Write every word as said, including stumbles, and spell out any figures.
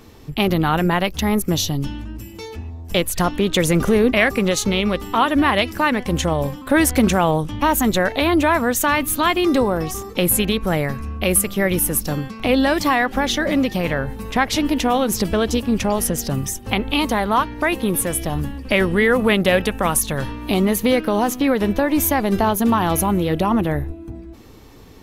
and an automatic transmission. Its top features include air conditioning with automatic climate control, cruise control, passenger and driver side sliding doors, a C D player, a security system, a low tire pressure indicator, traction control and stability control systems, an anti-lock braking system, a rear window defroster, and this vehicle has fewer than thirty-seven thousand miles on the odometer.